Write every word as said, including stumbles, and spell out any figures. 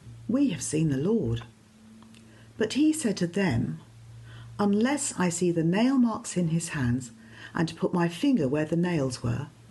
"We have seen the Lord." But he said to them, "Unless I see the nail marks in his hands, and put my finger where the nails were,